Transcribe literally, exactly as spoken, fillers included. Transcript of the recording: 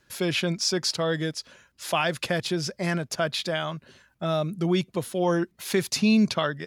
efficient, six targets, five catches, and a touchdown. Um, the week before, fifteen targets.